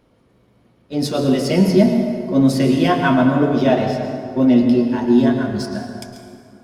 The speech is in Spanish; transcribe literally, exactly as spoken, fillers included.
En su adolescencia conocería a Manolo Villares, con el que haría amistad.